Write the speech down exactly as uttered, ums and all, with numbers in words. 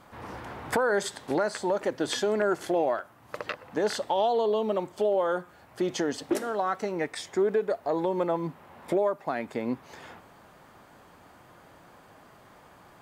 First, let's look at the Sooner floor. This all-aluminum floor features interlocking extruded aluminum floor planking